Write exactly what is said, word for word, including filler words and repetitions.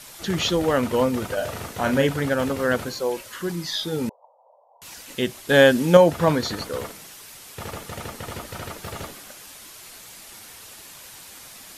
too sure where I'm going with that. I may bring out another episode pretty soon. It uh, no promises though.